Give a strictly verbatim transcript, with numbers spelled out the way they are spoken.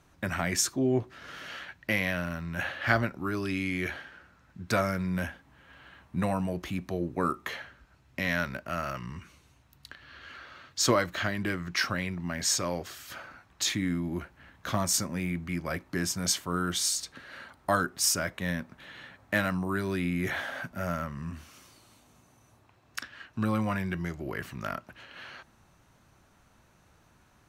in high school and haven't really done normal people work. And um, so I've kind of trained myself to constantly be like business first, art second, and I'm really, um, I'm really wanting to move away from that.